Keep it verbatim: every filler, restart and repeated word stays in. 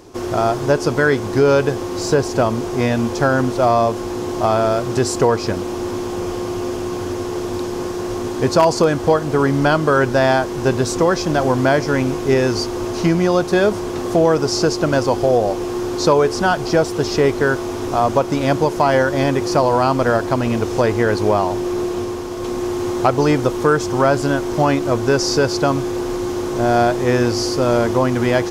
Uh, that's a very good system in terms of uh, distortion. It's also important to remember that the distortion that we're measuring is cumulative for the system as a whole. So it's not just the shaker, uh, but the amplifier and accelerometer are coming into play here as well. I believe the first resonant point of this system uh, is uh, going to be actually